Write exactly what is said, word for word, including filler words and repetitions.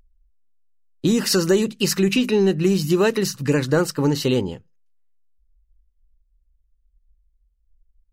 Их создают исключительно для издевательств гражданского населения.